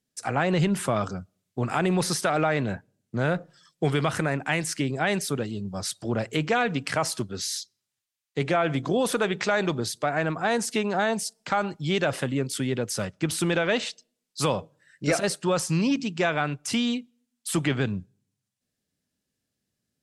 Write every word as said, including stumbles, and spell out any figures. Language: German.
alleine hinfahre und Animus ist da alleine, ne? Und wir machen ein Eins gegen Eins oder irgendwas, Bruder, egal wie krass du bist, egal wie groß oder wie klein du bist, bei einem Eins gegen Eins kann jeder verlieren zu jeder Zeit. Gibst du mir da recht? So, das ja. heißt, du hast nie die Garantie zu gewinnen.